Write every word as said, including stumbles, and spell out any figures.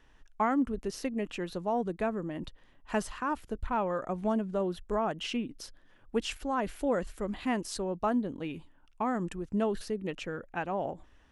armed with the signatures of all the government, has half the power of one of those broad sheets, which fly forth from hence so abundantly, armed with no signature at all.